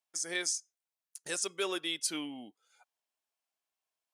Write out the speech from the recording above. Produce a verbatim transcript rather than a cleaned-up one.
his his ability to